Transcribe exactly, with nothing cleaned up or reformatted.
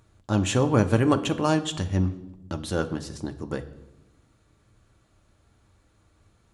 "I'm sure we're very much obliged to him," observed Missus Nickleby.